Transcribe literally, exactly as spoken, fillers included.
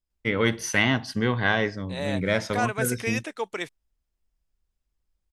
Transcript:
E oitocentos, mil reais o o É, ingresso, alguma cara, mas você coisa assim. acredita que eu prefiro